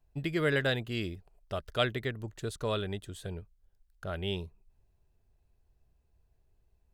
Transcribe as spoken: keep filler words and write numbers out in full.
ఇంటికి వెళ్ళడానికి Tatkal ticket book చేసుకోవాలని చూసాను కానీ...